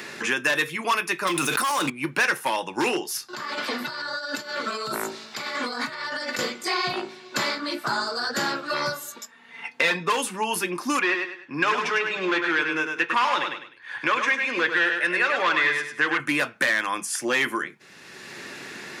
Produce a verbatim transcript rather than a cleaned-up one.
that if you wanted to come to the colony, you better follow the rules. I can follow the rules, and we'll have a good day when we follow the rules. And those rules included no, no drinking liquor in the, the colony. No drinking liquor, and the other one is there would be a ban on slavery.